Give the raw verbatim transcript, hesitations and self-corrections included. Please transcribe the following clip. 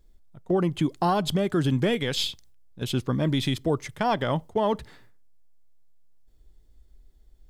According to odds makers in Vegas, this is from N B C Sports Chicago, quote,